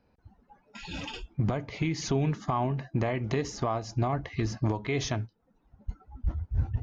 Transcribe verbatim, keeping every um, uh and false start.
But he soon found that this was not his vocation.